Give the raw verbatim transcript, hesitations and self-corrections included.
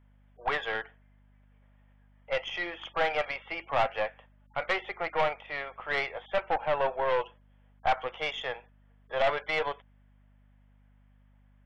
wizard and choose Spring M V C project, I'm basically going to create a simple Hello World application that I would be able to